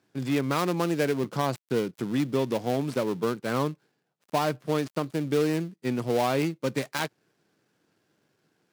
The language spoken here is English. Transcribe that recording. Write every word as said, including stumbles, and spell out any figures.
the amount of money that it would cost to, to rebuild the homes that were burnt down, five point something billion in Hawaii, but they act